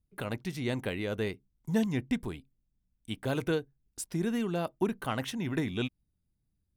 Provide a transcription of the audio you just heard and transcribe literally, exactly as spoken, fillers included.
Connect ചെയ്യാൻ കഴിയാതെ ഞാൻ ഞെട്ടിപ്പോയി. ഇക്കാലത്ത് സ്ഥിരതയുള്ള ഒരു കണക്ഷൻ ഇവിടെയില്ല.